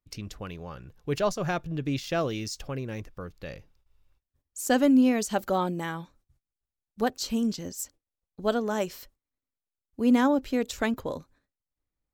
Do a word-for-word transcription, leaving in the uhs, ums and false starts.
eighteen twenty-one, which also happened to be Shelley's twenty-ninth birthday. Seven years have gone now. What changes? What a life. We now appear tranquil.